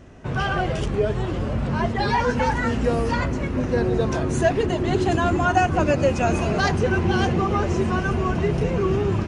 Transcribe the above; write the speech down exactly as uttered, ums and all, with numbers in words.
سپیده بیا کنار مادر تا بهت اجازه بده. بچه رو بعد بابا شیمانو بردی بیرون.